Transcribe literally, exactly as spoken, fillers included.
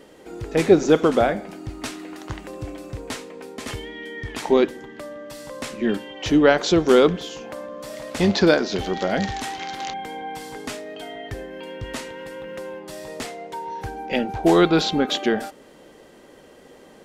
Take a zipper bag, put your two racks of ribs into that zipper bag, and pour this mixture